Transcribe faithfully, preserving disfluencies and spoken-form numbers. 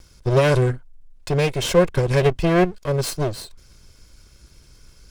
The latter, to make a shortcut, had appeared on a sluice.